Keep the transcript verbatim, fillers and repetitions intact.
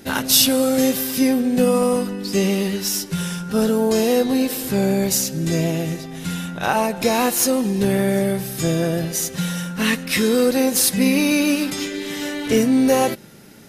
Not sure if you know this, but when we first met, I got so nervous I couldn't speak. In that